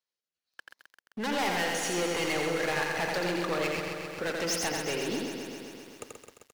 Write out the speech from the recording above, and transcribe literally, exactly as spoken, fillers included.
Nola eman zieten egurra katolikoek protestantei?